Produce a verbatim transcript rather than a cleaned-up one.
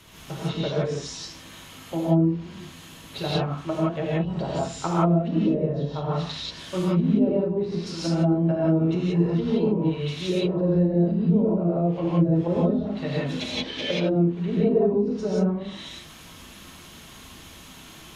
das und klar, man erkennt das, aber wie er es schafft und wie er wirklich sozusagen ähm, diese Entwicklung geht, wie er seine Entwicklung äh, von unseren Freunden kennt, ähm, wie er sozusagen